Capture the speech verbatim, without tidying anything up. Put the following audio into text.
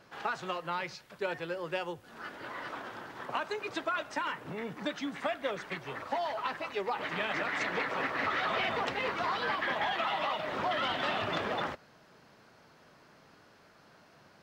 That's not nice, dirty little devil. I think it's about time mm. that you fed those pigeons. Paul, I think you're right. Yes, absolutely. Yeah, but maybe, hold on, hold on, hold on, hold on.